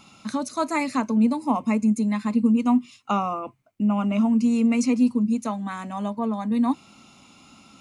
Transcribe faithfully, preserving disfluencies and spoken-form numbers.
เข้า เข้าใจค่ะ ตรงนี้ต้องขออภัยจริง ๆ นะคะ ที่คุณพี่ต้อง เอ่อ นอนในห้องที่ไม่ใช่ที่คุณพี่จองมาเนาะ แล้วก็ร้อนด้วยเนาะ